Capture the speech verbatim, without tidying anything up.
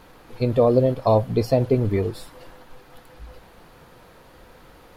Intolerant of dissenting views.